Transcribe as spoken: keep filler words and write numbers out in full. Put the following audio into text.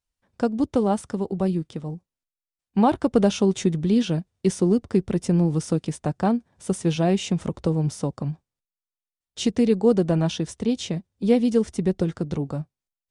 как будто ласково убаюкивал. Марко подошел чуть ближе и с улыбкой протянул высокий стакан со освежающим фруктовым соком. «Четыре года до нашей встречи я видел в тебе только друга.